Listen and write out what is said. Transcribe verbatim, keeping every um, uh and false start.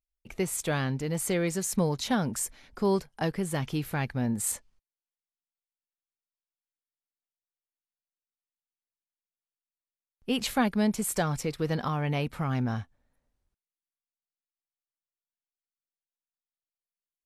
Break this strand in a series of small chunks called Okazaki fragments. Each fragment is started with an R N A primer.